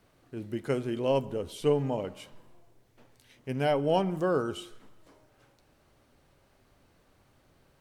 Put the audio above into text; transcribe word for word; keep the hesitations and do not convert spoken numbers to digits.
is because he loved us so much. In that one verse,